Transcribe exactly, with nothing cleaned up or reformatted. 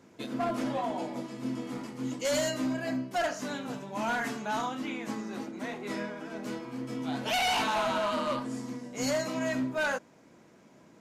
Every person with worn down Jesus is here. Every person.